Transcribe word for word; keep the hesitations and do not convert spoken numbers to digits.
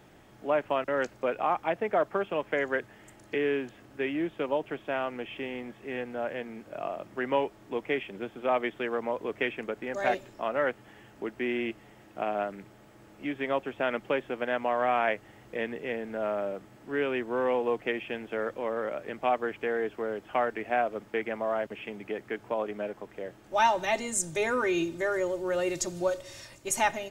life on Earth. But I, I think our personal favorite is the use of ultrasound machines in, uh, in uh, remote locations. This is obviously a remote location, but the impact right. on Earth would be um, using ultrasound in place of an M R I in, in uh, really rural locations or, or uh, impoverished areas where it's hard to have a big M R I machine to get good quality medical care. Wow, that is very, very related to what is happening